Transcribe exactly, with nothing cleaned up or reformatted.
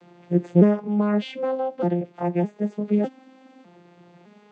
It's not marshmallow, but I guess this will be a